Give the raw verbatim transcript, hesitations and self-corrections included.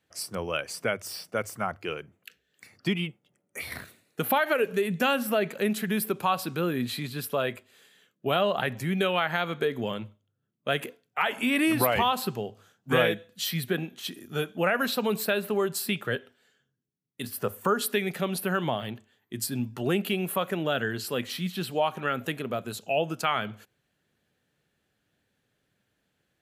no less. That's that's not good, dude. You the five hundred it does like introduce the possibility. She's just like, well, I do know I have a big one. Like I, it is right. possible that right. she's been she, that whenever someone says the word secret, it's the first thing that comes to her mind. It's in blinking fucking letters. Like she's just walking around thinking about this all the time.